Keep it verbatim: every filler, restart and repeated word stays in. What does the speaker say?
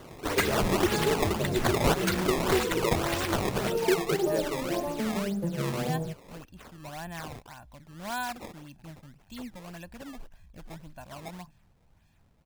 Y si la van a, a continuar, si piensan distinto, bueno, lo queremos consultar, lo vamos